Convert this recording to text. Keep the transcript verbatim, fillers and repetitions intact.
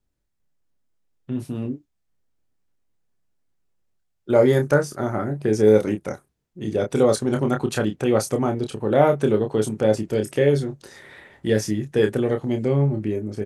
Ujú. Lo avientas, ajá, que se derrita. Y ya te lo vas comiendo con una cucharita y vas tomando chocolate, luego coges un pedacito del queso y así, te, te lo recomiendo muy bien, no sé.